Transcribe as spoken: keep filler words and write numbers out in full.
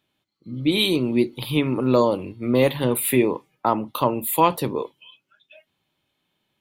Being with him alone made her feel uncomfortable.